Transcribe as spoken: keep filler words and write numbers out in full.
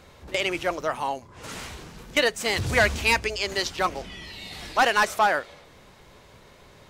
The enemy jungle, they're home. Get a ten. We are camping in this jungle. Light a nice fire.